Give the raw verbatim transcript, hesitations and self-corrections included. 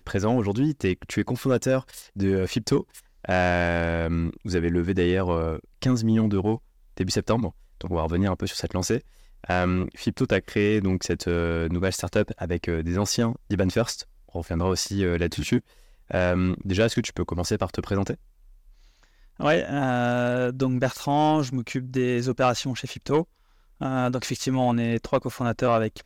présent aujourd'hui. T'es, tu es cofondateur de Fipto. Euh, vous avez levé d'ailleurs euh, quinze millions d'euros début septembre. Donc, on va revenir un peu sur cette lancée. Euh, Fipto, tu as créé donc, cette euh, nouvelle startup avec euh, des anciens d'Iban First. On reviendra aussi euh, là-dessus. Euh, déjà, est-ce que tu peux commencer par te présenter ? Oui, euh, donc Bertrand, je m'occupe des opérations chez Fipto. Euh, donc effectivement, on est trois cofondateurs avec